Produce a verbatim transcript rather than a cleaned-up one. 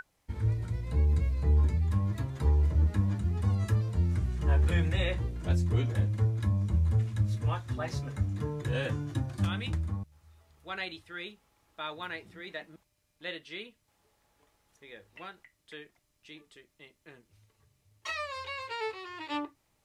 No boom there. That's good, man. It's mic placement. Yeah. Timing, one eighty-three, bar one eighty-three, that letter G. Here you go. One, two, G, two, uh, uh.